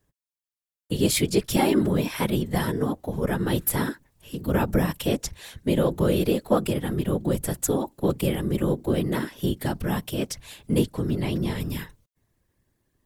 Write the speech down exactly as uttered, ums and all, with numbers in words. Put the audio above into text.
gĩcunjĩ kĩa ĩmwe harĩ ithano kũhũra maita hingũra bracket mĩrongo ĩrĩ kuongerera mĩrongo ĩtatũ kuongerera mĩrongo ĩna hinga bracket nĩ ikũmi na inyanya.